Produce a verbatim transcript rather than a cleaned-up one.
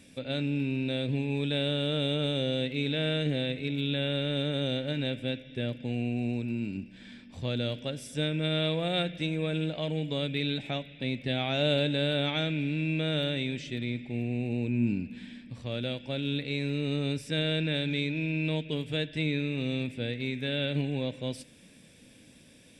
وأنه لا إله إلا أنا فاتقون خلق السماوات والأرض بالحق تعالى عما يشركون خلق الإنسان من نطفة فإذا هو خصيم